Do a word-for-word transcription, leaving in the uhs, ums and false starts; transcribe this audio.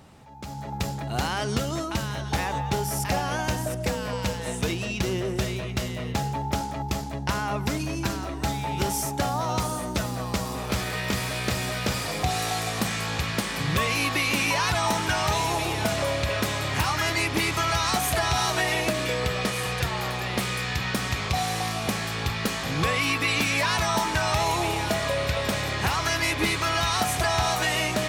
I look at the sky, faded. I read the stars. Maybe I don't know how many people are starving. Maybe I don't know how many people are starving.